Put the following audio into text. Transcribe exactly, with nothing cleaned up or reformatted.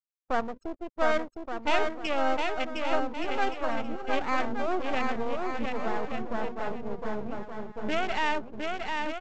Pharmaceutical, healthcare, and consumer products, there are no general antibiotics. Whereas, whereas